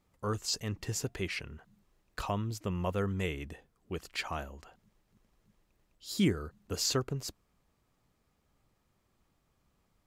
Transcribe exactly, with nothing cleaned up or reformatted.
Earth's anticipation, comes the mother maid with child. Here the serpent's